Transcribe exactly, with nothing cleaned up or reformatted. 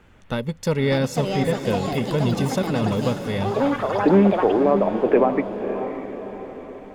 Tại Victoria, sau khi đắc cử thì có những chính sách nào nổi bật vậy ạ? Chính phủ lao động của tiểu bang